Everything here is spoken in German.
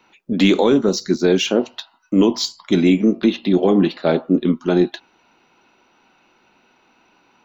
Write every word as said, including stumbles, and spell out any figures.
Die Olbers-Gesellschaft nutzt gelegentlich die Räumlichkeiten im Planetarium.